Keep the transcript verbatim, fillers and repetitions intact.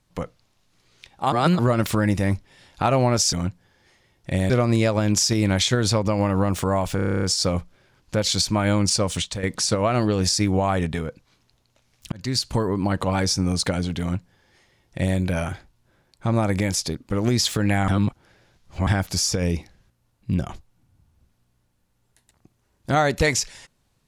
But I'll run, running for anything. I don't want to sue him. And sit on the L N C, and I sure as hell don't want to run for office. So that's just my own selfish take. So I don't really see why to do it. I do support what Michael Heiss and those guys are doing. And uh, I'm not against it. But at least for now, I have to say no. All right, thanks.